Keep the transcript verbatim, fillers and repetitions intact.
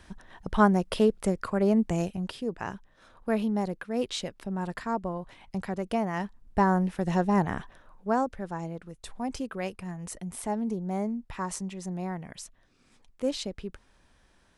upon the Cape de Corriente in Cuba, where he met a great ship from Maracaibo and Cartagena bound for the Havana, well provided with twenty great guns and seventy men, passengers, and mariners. This ship he